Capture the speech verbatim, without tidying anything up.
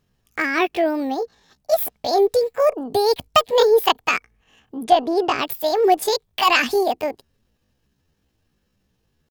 Art روم میں اس painting کو دیکھ تک نہیں سکتا۔ جدید آرٹ سے مجھے کراہیت ہوتی